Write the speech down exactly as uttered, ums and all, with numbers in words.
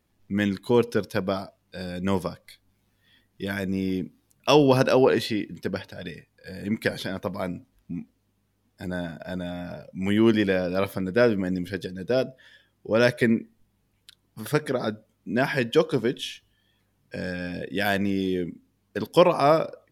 من الكورتر تبع نوفاك. يعني أول هذا أول إشي انتبهت عليه، يمكن عشان أنا طبعا أنا أنا ميولي لرفع النادال بما إني مشجع نادال، ولكن بفكر على ناحية جوكوفيتش يعني القرعة